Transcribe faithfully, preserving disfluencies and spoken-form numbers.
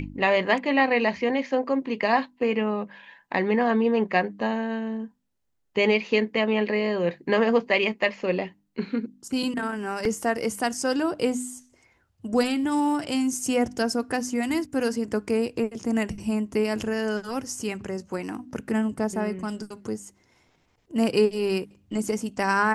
La verdad que las relaciones son complicadas, pero al menos a mí me encanta tener gente a mi alrededor. No me gustaría estar sola. Sí, no, no, estar, estar solo es bueno en ciertas ocasiones, pero siento que el tener gente alrededor siempre es bueno, porque uno nunca sabe Mm, cuándo pues ne- eh, necesita a